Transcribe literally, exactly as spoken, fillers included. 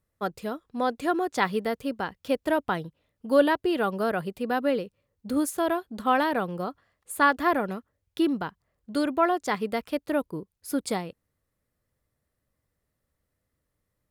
ମଧ୍ୟ ମଧ୍ୟମ ଚାହିଦା ଥିବା କ୍ଷେତ୍ର ପାଇଁ ଗୋଲାପୀ ରଙ୍ଗ ରହିଥିବା ବେଳେ ଧୂସର ଧଳା ରଙ୍ଗ ସାଧାରଣ କିମ୍ବା ଦୁର୍ବଳ ଚାହିଦା କ୍ଷେତ୍ରକୁ ସୂଚାଏ ।